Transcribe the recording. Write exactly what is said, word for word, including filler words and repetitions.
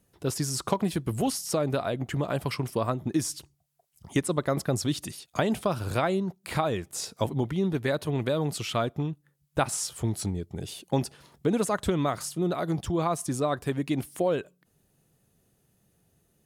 dass dieses kognitive Bewusstsein der Eigentümer einfach schon vorhanden ist. Jetzt aber ganz, ganz wichtig. Einfach rein kalt auf Immobilienbewertungen Werbung zu schalten, das funktioniert nicht. Und wenn du das aktuell machst, wenn du eine Agentur hast, die sagt, hey, wir gehen voll